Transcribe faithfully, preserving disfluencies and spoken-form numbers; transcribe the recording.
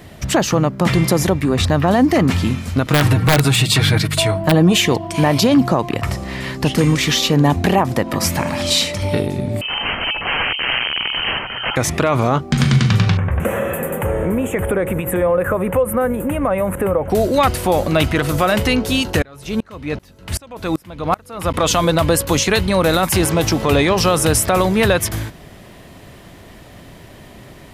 Przeszło no po tym, co zrobiłeś na walentynki. Naprawdę bardzo się cieszę, Rybciu. Ale misiu, na Dzień Kobiet to ty musisz się naprawdę postarać. Yy... Taka sprawa... Misie, które kibicują Lechowi Poznań, nie mają w tym roku łatwo. Najpierw walentynki, teraz Dzień Kobiet. W sobotę ósmego marca zapraszamy na bezpośrednią relację z meczu Kolejorza ze Stalą Mielec.